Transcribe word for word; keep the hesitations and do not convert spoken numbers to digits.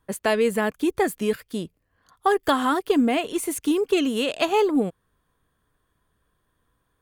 دستاویزات کی تصدیق کی اور کہا کہ میں اس اسکیم کے لیے اہل ہوں۔